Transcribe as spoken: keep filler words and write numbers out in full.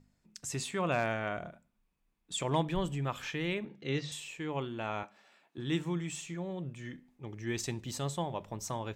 c'est sur la, sur l'ambiance du marché et sur la, l'évolution du, donc du S and P cinq cents, on va prendre ça en